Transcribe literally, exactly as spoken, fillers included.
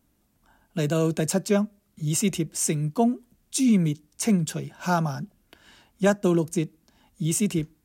嚟到第七章，以斯帖成功誅滅清除哈曼。一到六節，以斯帖